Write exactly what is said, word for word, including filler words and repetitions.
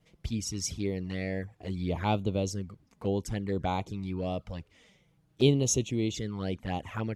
pieces here and there. You have the Vezina goaltender backing you up. Like, in a situation like that, how much